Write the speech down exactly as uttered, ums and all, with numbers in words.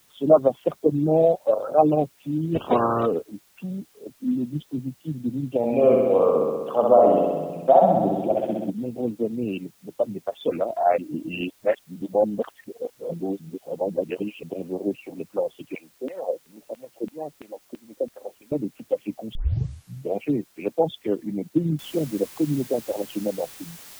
cela va certainement euh, ralentir euh, tout le dispositif de mise en œuvre euh, travail stable. Cela fait de nombreuses années, le P A M n'est pas seul hein, à aller mettre des demandes de la dérive dangereux sur le plan sécuritaire. Nous savons très bien que la communauté internationale est tout à fait consciente. Je pense qu'une démission de la communauté internationale dans ce